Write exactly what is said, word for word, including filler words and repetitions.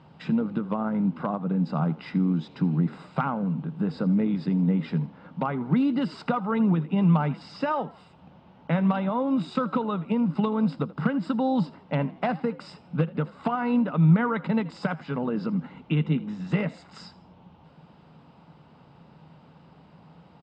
Of divine providence, I choose to refound this amazing nation by rediscovering within myself and my own circle of influence the principles and ethics that defined American exceptionalism. It exists.